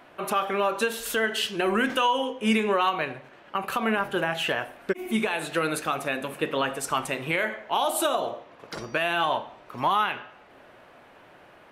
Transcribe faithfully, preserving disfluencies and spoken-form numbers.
I'm talking about, just search Naruto eating ramen. I'm coming after that chef. If you guys are enjoying this content, don't forget to like this content here. Also, click on the bell. Come on.